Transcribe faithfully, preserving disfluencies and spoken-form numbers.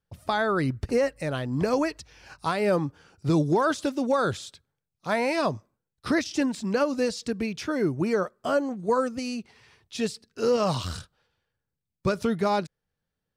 fiery pit, and I know it. I am the worst of the worst. I am. Christians know this to be true. We are unworthy, just ugh. But through God's